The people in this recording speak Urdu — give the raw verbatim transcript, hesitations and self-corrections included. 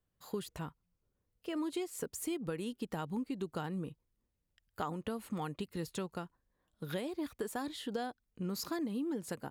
خوش تھا کہ مجھے سب سے بڑی کتابوں کی دکان میں "کاؤنٹ آف مونٹی کرسٹو" کا غیر اختصار شدہ نسخہ نہیں مل سکا۔